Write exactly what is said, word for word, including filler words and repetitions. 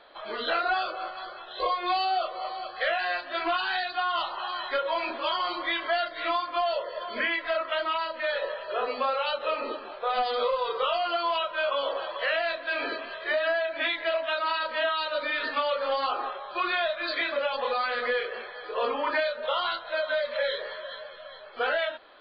मुशर्रफ सुन लो, एक दिन आएगा कि तुम कौम की बेटियों को नीकर पहना के रंबरातुन दौड़वाते हो। एक दिन तेरे नीकर पहना के आलमीज नौजवान तुझे इसी तरह बुलाएंगे और मुझे दाग के देखे।